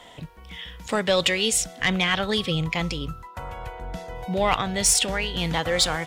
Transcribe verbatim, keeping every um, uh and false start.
For Builderies, I'm Natalie Van Gundy. More on this story and others are